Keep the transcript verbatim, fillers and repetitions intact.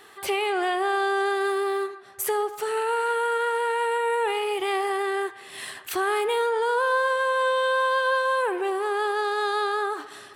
till I'm so far away, find a